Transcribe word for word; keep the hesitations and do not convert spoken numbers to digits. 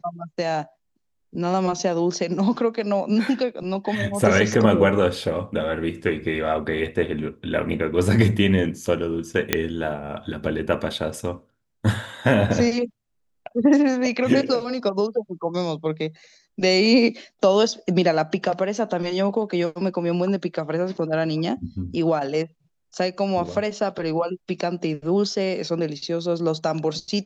nada más sea, nada más sea dulce. No, creo que no, nunca, no comemos ¿Sabés esos qué me como... acuerdo yo de haber visto y que iba, ok, esta es el- la única cosa que tienen solo dulce es la, la paleta payaso? Sí, sí, creo que es lo único dulce que comemos, porque de ahí todo es, mira, la picafresa también, yo como que yo me comí un buen de picafresas cuando era niña, Ujú. igual, es, sabe como a Igual. fresa, pero igual picante y dulce, son deliciosos, los tamborcitos.